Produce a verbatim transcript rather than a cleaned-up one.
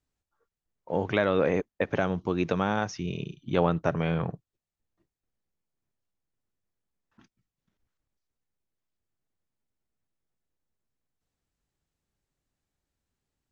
O claro, eh, esperarme un poquito más y, y aguantarme.